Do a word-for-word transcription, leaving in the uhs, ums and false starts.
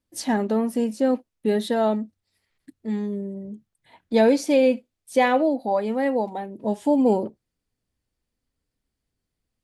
抢东西就比如说，嗯，有一些家务活，因为我们我父母